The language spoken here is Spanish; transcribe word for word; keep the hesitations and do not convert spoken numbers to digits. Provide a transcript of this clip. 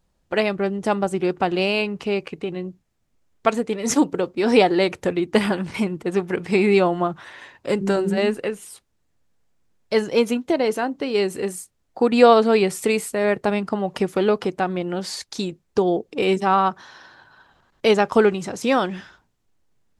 Por ejemplo, en San Basilio de Palenque, que tienen, parce, tienen su propio dialecto, literalmente, su propio idioma. Mm. Entonces, es, es, es interesante y es, es curioso y es triste ver también como qué fue lo que también nos quitó esa, esa colonización.